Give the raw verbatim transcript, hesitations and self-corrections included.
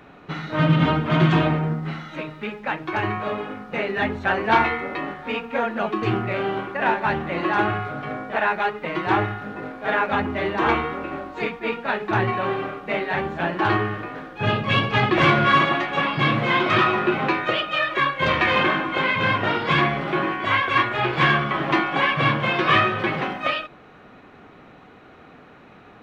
Si pica el caldo de la ensalada, pique o no pique, trágatela, trágatela, trágatela. Si pica el caldo de la ensalada.